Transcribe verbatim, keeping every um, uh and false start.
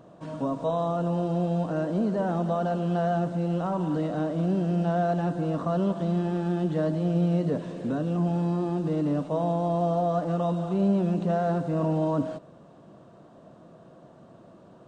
وقالوا أإذا ضللنا في الأرض أإنا لفي خلق جديد بل هم بلقاء ربهم كافرون